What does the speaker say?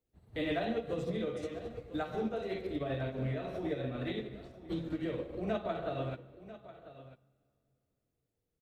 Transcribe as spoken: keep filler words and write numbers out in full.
En el año dos mil ocho, la Junta Directiva de la Comunidad Judía de Madrid incluyó un apartado